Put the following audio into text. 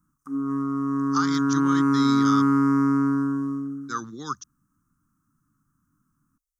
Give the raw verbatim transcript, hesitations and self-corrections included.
I enjoyed the, um, their war